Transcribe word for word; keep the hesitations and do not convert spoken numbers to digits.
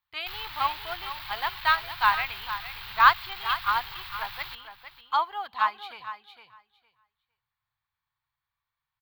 તેની ભૌગોલિક અલગતાને કારણે રાજ્યની આર્થિક પ્રગતિ અવરોધાય છે.